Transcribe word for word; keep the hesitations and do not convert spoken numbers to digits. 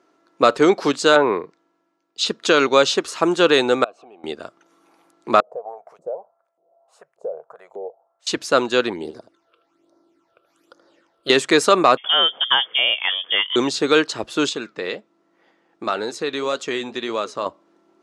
마태복음 구 장 십 절과 십삼 절에 있는 말씀입니다. 마태복음 구 장 십 절 그리고 십삼 절입니다. 예수께서 마태 음식을 잡수실 때 많은 세리와 죄인들이 와서